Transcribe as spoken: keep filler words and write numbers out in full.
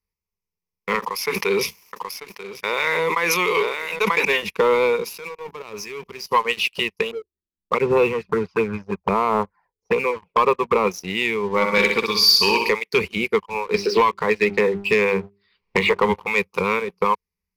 Ah, com certeza, com certeza. É, mas o, é, independente, cara, sendo no Brasil, principalmente que tem várias regiões para você visitar, sendo fora do Brasil, a América do Sul, que é muito rica com esses locais aí que, é- que é- a gente acaba comentando, então.